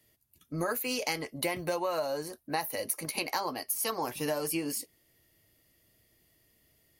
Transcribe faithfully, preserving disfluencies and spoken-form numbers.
Murphy and Denboeur's methods contain elements similar to those used